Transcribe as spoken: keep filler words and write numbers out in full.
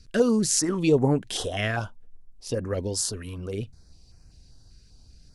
"Oh, Sylvia won't care," said Ruggles serenely.